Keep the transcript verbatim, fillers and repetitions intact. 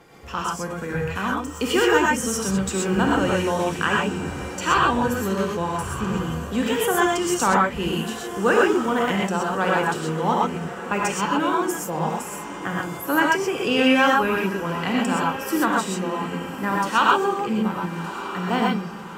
Password for your account. If you'd like the system to remember your login I D, tap on this little box thingy. You can select your start page where you want to end up right after the login by tapping on this box and selecting the area where you want to end up soon after you log in. Now tap the login button and then